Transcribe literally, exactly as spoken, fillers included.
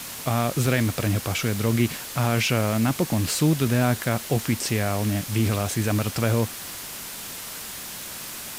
a zrejme pre neho pašuje drogy, až napokon súd Deáka oficiálne vyhlási za mŕtvého.